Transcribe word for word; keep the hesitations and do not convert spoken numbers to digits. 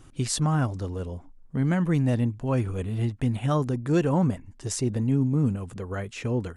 He smiled a little, remembering that in boyhood it had been held a good omen to see the new moon over the right shoulder.